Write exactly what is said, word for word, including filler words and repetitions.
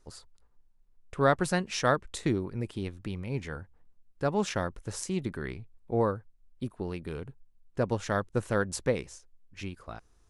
To represent sharp two in the key of B major, double sharp the C degree, or, equally good, double sharp the third space, G clef.